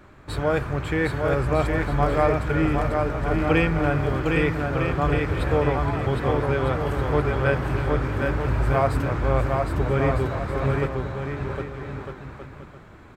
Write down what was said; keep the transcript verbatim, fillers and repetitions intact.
svojih močeh zlasti pomagali pri opremljanju teh novih prostorov, bodo zdaj v prihodnjih letih zrasla v Kobaridu.